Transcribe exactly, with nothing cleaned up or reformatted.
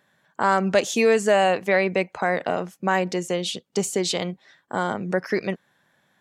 Um, but he was a very big part of my decision, decision um, recruitment.